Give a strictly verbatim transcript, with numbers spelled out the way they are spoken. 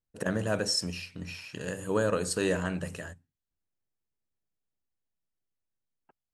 بتعملها بس مش مش هواية رئيسية عندك يعني.